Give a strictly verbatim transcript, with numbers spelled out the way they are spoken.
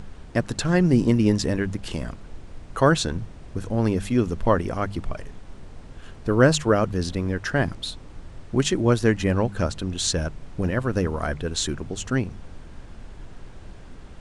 At the time the Indians entered the camp, Carson, with only a few of the party, occupied it. The rest were out visiting their traps, which it was their general custom to set whenever they arrived at a suitable stream.